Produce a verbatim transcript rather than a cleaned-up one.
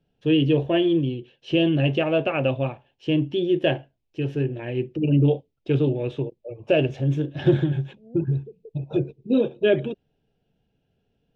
所以就欢迎你先来加拿大的话，先第一站就是来多伦多，就是我所在的城市。那那不